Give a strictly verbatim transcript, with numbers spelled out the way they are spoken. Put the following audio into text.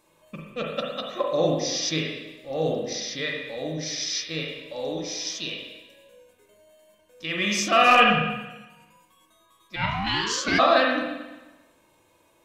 Oh shit, oh shit, oh shit, oh shit. Gimme sun! Gimme sun!